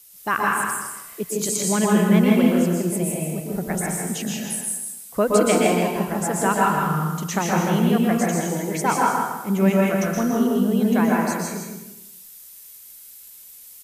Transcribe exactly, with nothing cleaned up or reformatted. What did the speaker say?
Fast. It's just one of the many ways you can save with Progressive Insurance. Quote today at Progressive dot com to try the Name Your Price tool for yourself and join over twenty-eight million drivers